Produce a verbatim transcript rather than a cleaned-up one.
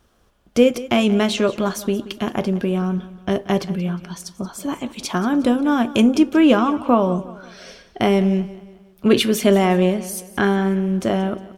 Did a measure up last week at Edinburgh, uh, Edinburgh Festival. I say that every time, don't I? Indie Brian Crawl, um, which was hilarious. And uh,